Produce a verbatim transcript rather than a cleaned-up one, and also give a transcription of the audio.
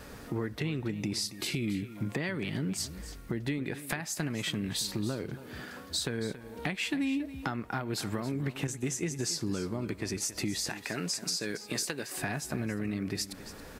we're doing with these two variants, we're doing a fast animation and a slow. So actually um, I was wrong, because this is the slow one because it's two seconds. So instead of fast, I'm gonna rename this